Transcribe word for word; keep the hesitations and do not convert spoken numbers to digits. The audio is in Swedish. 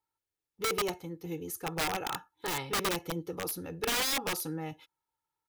Vi vet inte hur vi ska vara. Nej. Vi vet inte vad som är bra, vad som är